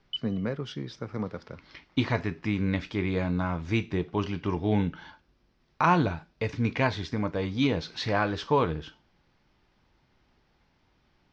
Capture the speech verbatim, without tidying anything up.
στην ενημέρωση στα θέματα αυτά. Είχατε την ευκαιρία να δείτε πώς λειτουργούν άλλα εθνικά συστήματα υγείας σε άλλες χώρες?